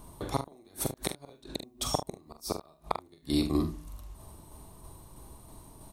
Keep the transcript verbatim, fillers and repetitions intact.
der Packung der Fettgehalt in Trockenmasse angegeben.